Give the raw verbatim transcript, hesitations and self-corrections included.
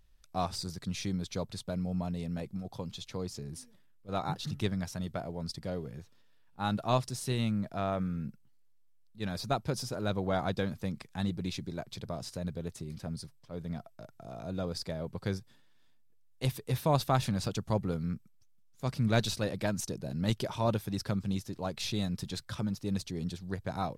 us as the consumer's job to spend more money and make more conscious choices without actually giving us any better ones to go with. And after seeing, um, you know, so that puts us at a level where I don't think anybody should be lectured about sustainability in terms of clothing at a, a lower scale, because if if fast fashion is such a problem, fucking legislate against it then. Make it harder for these companies to, like Shein, to just come into the industry and just rip it out.